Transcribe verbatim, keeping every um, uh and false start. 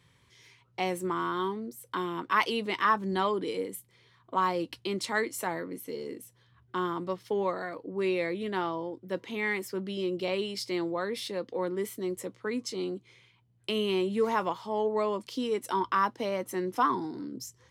as moms. Um, I even, I've noticed like in church services um, before where, you know, the parents would be engaged in worship or listening to preaching, and you'll have a whole row of kids on iPads and phones.